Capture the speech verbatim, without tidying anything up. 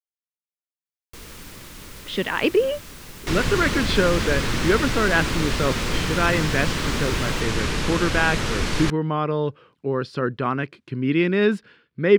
Should I be? Let the record show that if you ever started asking yourself, should I invest because my favorite quarterback or supermodel or sardonic comedian is, maybe